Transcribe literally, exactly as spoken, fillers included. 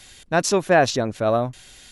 Not so fast, young fellow.